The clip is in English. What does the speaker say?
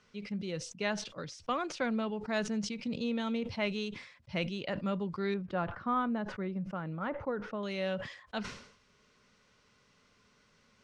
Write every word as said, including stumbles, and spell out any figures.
You can be a guest or sponsor on Mobile Presence. You can email me, Peggy, Peggy at mobile groove dot com. That's where you can find my portfolio of